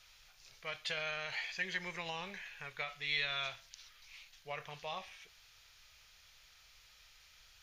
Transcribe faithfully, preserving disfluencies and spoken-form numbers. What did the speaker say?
But uh, things are moving along. I've got the uh, water pump off.